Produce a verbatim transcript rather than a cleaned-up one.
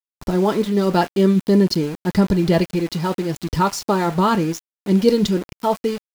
I want you to know about Infinity, a company dedicated to helping us detoxify our bodies and get into a healthy,